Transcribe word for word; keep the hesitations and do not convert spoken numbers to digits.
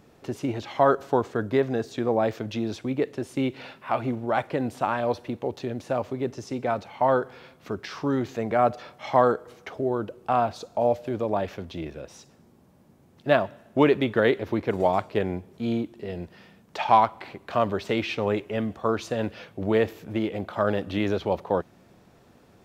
to see his heart for forgiveness through the life of Jesus. We get to see how he reconciles people to himself. We get to see God's heart for truth and God's heart toward us all through the life of Jesus. Now, would it be great if we could walk and eat and talk conversationally in person with the incarnate Jesus? Well, of course.